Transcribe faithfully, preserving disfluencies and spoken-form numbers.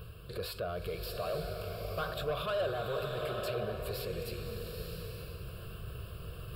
like a Stargate style, back to a higher level in the containment facility.